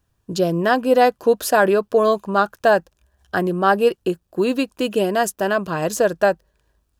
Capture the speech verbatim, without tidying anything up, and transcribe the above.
जेन्ना गिरायक खूब साडयो पळोवंक मागतात आनी मागीर एक्कूय विकती घेनासतना भायर सरतात,